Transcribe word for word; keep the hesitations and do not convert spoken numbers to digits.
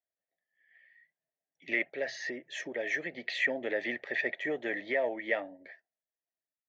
Il est placé sous la juridiction de la ville-préfecture de Liaoyang.